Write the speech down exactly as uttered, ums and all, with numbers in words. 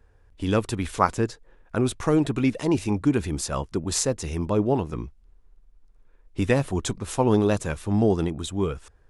He loved to be flattered and was prone to believe anything good of himself that was said to him by one of them. He therefore took the following letter for more than it was worth.